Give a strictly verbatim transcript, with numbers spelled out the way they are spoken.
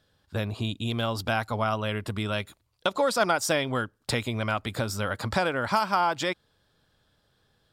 Then he emails back a while later to be like, of course, I'm not saying we're taking them out because they're a competitor. Ha ha, Jake.